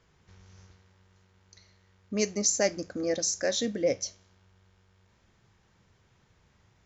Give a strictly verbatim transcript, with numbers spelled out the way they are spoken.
медный всадник мне расскажи блядь